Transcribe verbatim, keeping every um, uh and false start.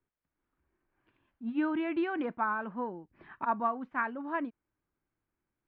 यो radio Nepal हो। अब उसाल्नु भने